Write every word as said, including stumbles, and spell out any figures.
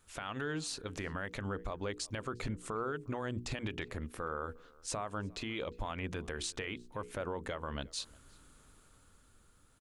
Founders of the American republics never conferred nor intended to confer sovereignty upon either their state or federal governments.